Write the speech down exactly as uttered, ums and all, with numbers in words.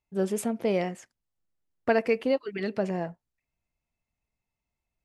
Dos están feas. ¿Para qué quiere volver al pasado?